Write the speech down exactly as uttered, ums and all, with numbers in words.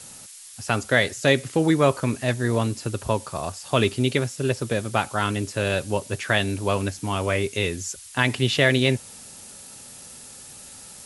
Sounds great. So before we welcome everyone to the podcast, Holly, can you give us a little bit of a background into what the Trend Wellness My Way is? And can you share any insights?